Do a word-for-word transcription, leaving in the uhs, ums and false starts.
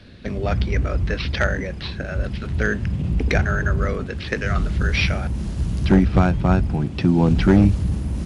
Something lucky about this target. Uh, that's the third gunner in a row that's hit it on the first shot. three five five point two one three.